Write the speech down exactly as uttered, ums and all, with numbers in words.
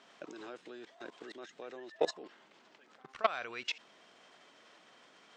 and then hopefully they put as much weight on as possible. Prior to each